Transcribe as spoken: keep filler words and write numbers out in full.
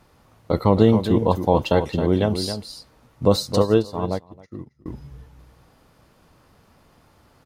According to author Jacqueline Williams, both stories are likely true.